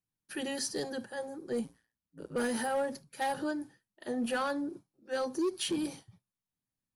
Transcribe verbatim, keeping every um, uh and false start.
produced independently by Howard Kaplan and John Baldecchi.